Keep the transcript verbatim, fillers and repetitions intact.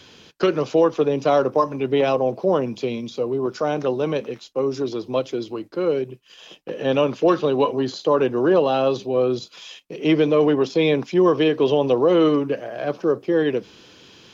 couldn't afford for the entire department to be out on quarantine. So we were trying to limit exposures as much as we could. And unfortunately, what we started to realize was even though we were seeing fewer vehicles on the road, after a period of